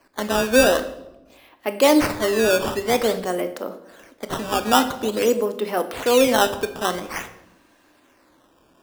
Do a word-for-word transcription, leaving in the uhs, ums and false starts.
And I will, against her will, suceden a little, that you have not been able to help throwing out the promise.